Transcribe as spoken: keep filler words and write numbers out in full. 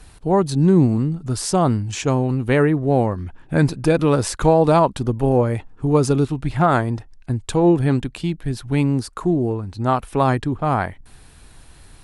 Towards noon the sun shone very warm, and Daedalus called out to the boy, who was a little behind, and told him to keep his wings cool and not fly too high.